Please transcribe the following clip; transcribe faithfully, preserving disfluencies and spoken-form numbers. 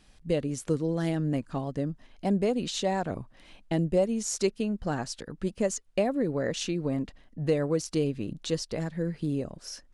Betty's little lamb, they called him, and Betty's shadow, and Betty's sticking plaster, because everywhere she went there was Davy just at her heels.